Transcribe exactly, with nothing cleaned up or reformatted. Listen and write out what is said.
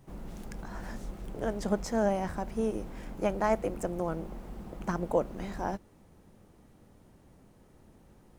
เงินชดเชยอะค่ะพี่ยังได้เต็มจำนวนตามกฎไหมคะ